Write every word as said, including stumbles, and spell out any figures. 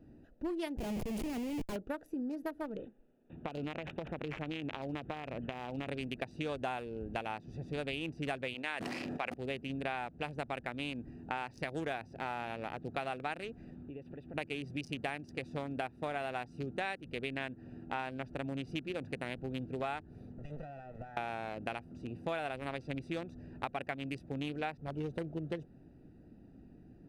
pugui entrar en funcionament el pròxim mes de febrer. Per donar resposta precisament a una part d'una reivindicació del, de l'associació de veïns i del veïnat per poder tindre places d'aparcament eh, segures a, a tocar del barri, i després per aquells visitants que són de fora de la ciutat i que venen al nostre municipi, doncs, que també puguin trobar dintre de la, de la, o sigui, fora de la zona de baixes emissions aparcaments disponibles. Nosaltres estem contents